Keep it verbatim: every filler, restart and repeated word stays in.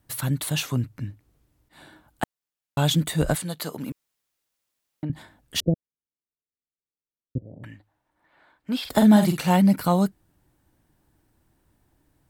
Pfand verschwunden. Als die Garagentür öffnete, um ihm zu nicht einmal die kleine graue